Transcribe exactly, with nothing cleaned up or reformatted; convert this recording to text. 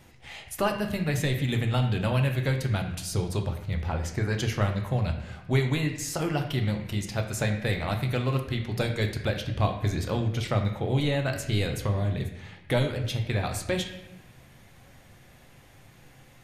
It's like the thing they say if you live in London, oh, I never go to Madame Tussauds or Buckingham Palace because they're just round the corner. We're, we're so lucky in Milton Keynes to have the same thing. And I think a lot of people don't go to Bletchley Park because it's all just round the corner. Oh yeah, that's here, that's where I live. Go and check it out, especially